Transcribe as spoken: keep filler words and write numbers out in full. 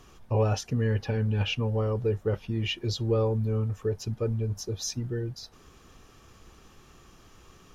Alaska Maritime National Wildlife Refuge is well known for its abundance of seabirds.